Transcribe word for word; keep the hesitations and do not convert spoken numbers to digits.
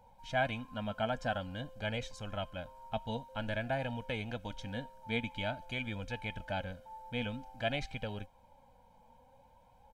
Sharing நம்ம கலாச்சாரம்னு கணேஷ் சொல்றாப்ல. அப்போ அந்த ரெண்டாயிரம் முட்டை எங்க போச்சுன்னு வேடிக்கையா கேள்வி ஒன்றை கேட்டிருக்காரு. மேலும் கணேஷ் கிட்ட ஒரு